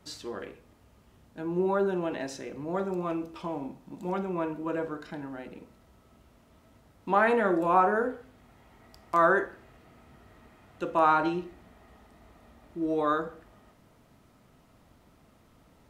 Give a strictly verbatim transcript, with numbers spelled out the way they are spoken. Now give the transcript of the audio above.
story. And more than one essay, more than one poem, more than one whatever kind of writing. Mine are water, art, the body, war,